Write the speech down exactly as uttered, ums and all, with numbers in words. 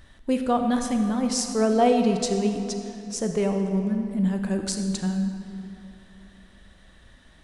"We've got nothing nice for a lady to eat," said the old woman in her coaxing tone.